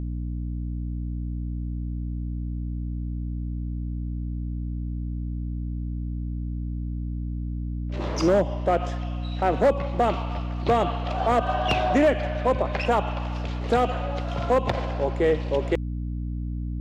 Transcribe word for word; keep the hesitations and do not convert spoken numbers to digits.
No, touch. Have hop, bump, bump, up, direct, hoppa, tap, tap, hop. Okay, okay.